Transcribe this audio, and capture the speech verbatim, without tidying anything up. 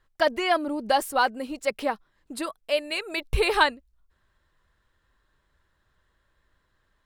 ਕਦੇ ਅਮਰੂਦ ਦਾ ਸੁਆਦ ਨਹੀਂ ਚੱਖਿਆ ਜੋ ਇੰਨੇ ਮਿੱਠੇ ਹਨ!